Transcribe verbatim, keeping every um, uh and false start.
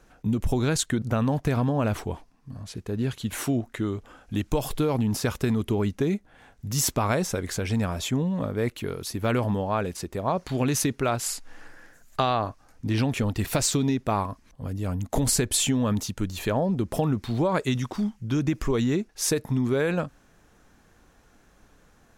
ne progresse que d'un enterrement à la fois. C'est-à-dire qu'il faut que les porteurs d'une certaine autorité disparaissent avec sa génération, avec ses valeurs morales, et cetera, pour laisser place à des gens qui ont été façonnés par, on va dire, une conception un petit peu différente, de prendre le pouvoir et du coup de déployer cette nouvelle